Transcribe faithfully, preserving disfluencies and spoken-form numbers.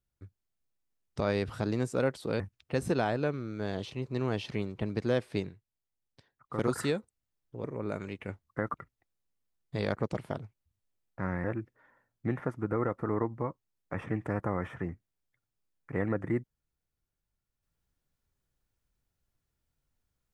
طيب خليني اسالك سؤال. كاس العالم ألفين واتنين وعشرين كان بيتلعب فين؟ في قطر. روسيا ولا ولا امريكا؟ قطر. هي قطر فعلا. تعال. مين فاز بدوري أبطال أوروبا ألفين وتلاتة وعشرين؟ ريال مدريد.